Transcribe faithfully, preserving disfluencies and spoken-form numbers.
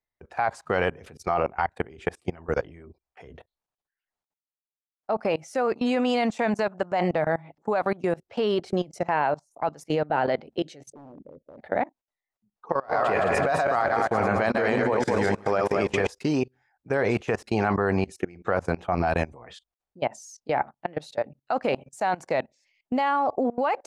the tax credit if it's not an active H S T number that you paid. Okay, so you mean in terms of the vendor, whoever you have paid needs to have obviously a valid H S T number, correct? Correct. Yeah, it's best practice when a vendor invoices you and collects H S T, their H S T number needs to be present on that invoice. Yes, yeah, understood. Okay, sounds good. Now, what